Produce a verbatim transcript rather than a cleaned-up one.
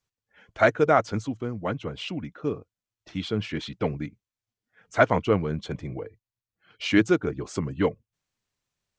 台科大陈素芬玩转数理课，提升学习动力。采访撰文陈庭伟，学这个有什么用？